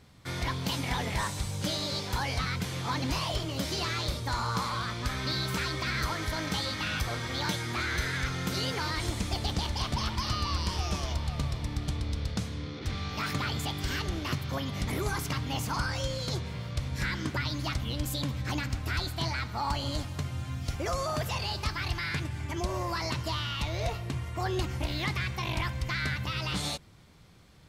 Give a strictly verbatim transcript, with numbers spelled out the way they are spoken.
Rock'n'roll geht Holland und melden die Eiter. Die seid da und schon weiter und mir euch da hinon. Nach Geiset Handat kuin ruoskatnes hoi. Hampain ja kynsin aina taistella voi. Luusereita varmaan muualla käy, kun rotat rokkaa täällä.